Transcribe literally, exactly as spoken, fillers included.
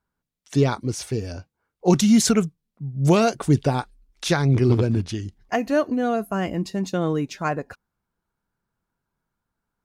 the atmosphere? Or do you sort of work with that jangle of energy? I don't know if I intentionally try to